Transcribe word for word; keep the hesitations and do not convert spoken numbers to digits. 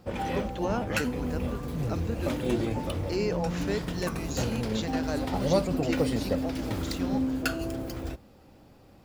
Comme toi, j'écoute un peu, un peu de tout. Et en fait, la musique, généralement, j'écoute les musiques en fonction